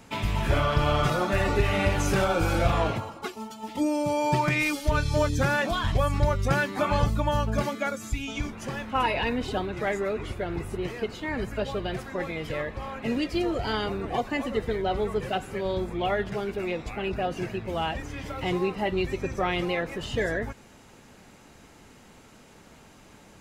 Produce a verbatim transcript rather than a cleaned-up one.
Come and dance along. Boy, one more time, what? one more time. Come on, come on, come on. Gotta see you try. Hi, I'm Michelle McBride-Roach from the City of Kitchener. I'm the Special Events Coordinator there. And we do um, all kinds of different levels of festivals, large ones where we have twenty thousand people at. And we've had Music with Brian there for sure.